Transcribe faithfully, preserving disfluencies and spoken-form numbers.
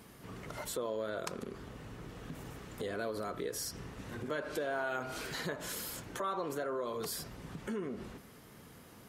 So, um, yeah, that was obvious. But uh, problems that arose.